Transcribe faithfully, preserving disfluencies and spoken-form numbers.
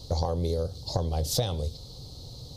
to harm me or harm my family.